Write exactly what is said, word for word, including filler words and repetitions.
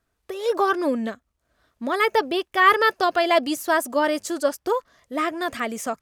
त्यही गर्नुहुन्न। मलाई त बेकारमा तपाईँलाई विश्वास गरेछु जस्तो लाग्न थालिसक्यो।